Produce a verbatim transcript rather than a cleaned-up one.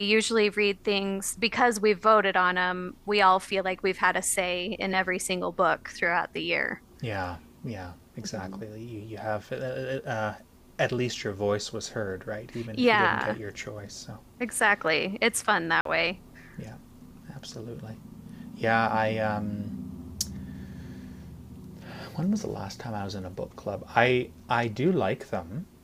usually read things because we've voted on them. We all feel like we've had a say in every single book throughout the year. Yeah, yeah, exactly. Mm-hmm. You, you have, uh, uh, at least your voice was heard, right? Even if yeah. you didn't get your choice. So exactly. It's fun that way. Yeah, absolutely. Yeah, I, um, when was the last time I was in a book club? I, I do like them.